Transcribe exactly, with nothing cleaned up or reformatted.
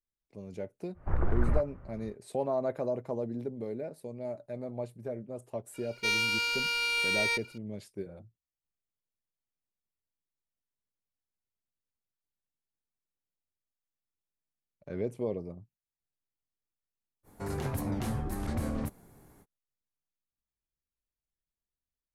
kullanacaktı. O yüzden hani son ana kadar kalabildim böyle. Sonra hemen maç biter bitmez taksiye atladım gittim. Felaket bir maçtı ya. Evet bu arada.